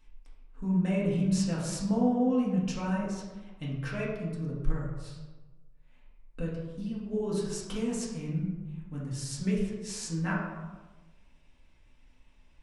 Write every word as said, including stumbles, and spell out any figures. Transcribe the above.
who made himself small in a trice and crept into the purse. But he was scarce in when the smith snapped